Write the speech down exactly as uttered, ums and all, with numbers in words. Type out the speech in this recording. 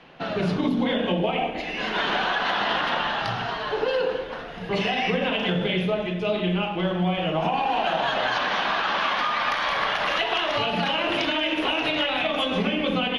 Because who's wearing the white? From that grin on your face, I can tell you're not wearing white at all.